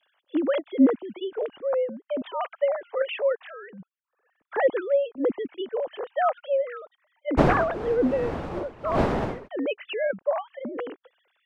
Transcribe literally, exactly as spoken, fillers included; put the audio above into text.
He went to Missus Eagle's room and talked there for a short time. Presently, Missus Eagles herself came out and silently removed from the saucepan a mixture of broth and meat.